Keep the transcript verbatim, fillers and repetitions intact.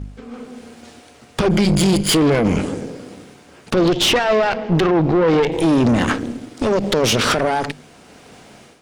победителем, получала другое имя. Ну вот тоже характер.